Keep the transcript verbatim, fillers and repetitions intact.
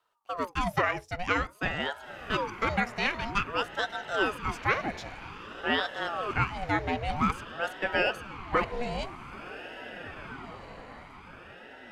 He was insides to the outside, and understanding that risk-taking is a strategy. Well, um, I am maybe less risk-averse, like me.